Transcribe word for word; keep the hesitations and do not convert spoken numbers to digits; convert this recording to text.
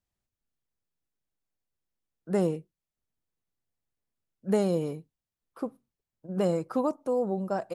네. 네. 그 네. 그것도 뭔가